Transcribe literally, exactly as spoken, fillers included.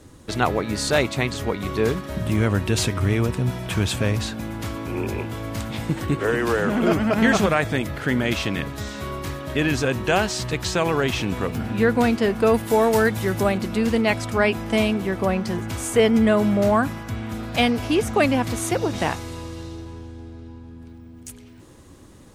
It's not what you say, change is what you do. Do you ever disagree with him to his face? Mm, very rare. Here's what I think cremation is. It is a dust acceleration program. You're going to go forward, you're going to do the next right thing, you're going to sin no more, and he's going to have to sit with that.